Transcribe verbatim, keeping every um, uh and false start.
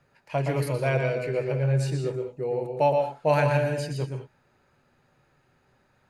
他这个所在的这个他跟他妻子有包包含他跟他妻子。